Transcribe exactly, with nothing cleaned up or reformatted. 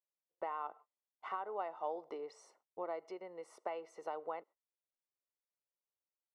about how do I hold this? What I did in this space is I went